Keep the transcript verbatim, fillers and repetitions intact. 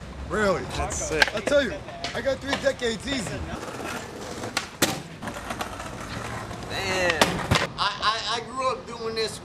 Really? That's sick. I'll tell you, I got three decades easy. Man. I, I, I grew up doing this